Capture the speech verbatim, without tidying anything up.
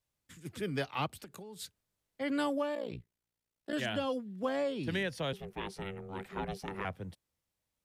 the obstacles. There's no way. There's yeah. no way. To me, it's always been fascinating. Like, how does that happen?